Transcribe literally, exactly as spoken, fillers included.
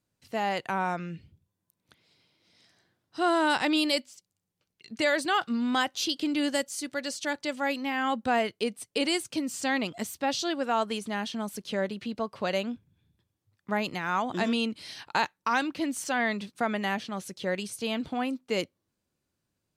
that, um, uh, I mean, it's, there's not much he can do that's super destructive right now, but it's, it is concerning, especially with all these national security people quitting right now. Mm-hmm. I mean, I, I'm concerned from a national security standpoint that